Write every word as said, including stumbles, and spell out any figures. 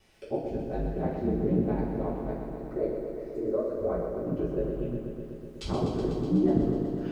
option then to actually bring back the artifact to the grave. It is also quite interested in how to never